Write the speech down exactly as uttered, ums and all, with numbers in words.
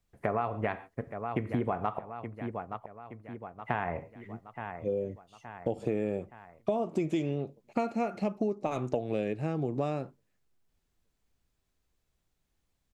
แต่ว่าผมอยากแต่ว่าพิมพ์คีย์บอร์ดมากกว่าพิมพ์คีย์บอร์ดมากกว่าพิมพ์คีย์บอร์ดมากใช่ใช่เออใช่โอเคก็จริงๆถ้าถ้าถ้าพูดตามตรงเลยถ้าสมมติว่า